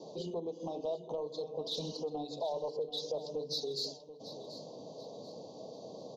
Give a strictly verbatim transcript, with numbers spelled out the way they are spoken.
especially if my web browser could synchronize all of its preferences.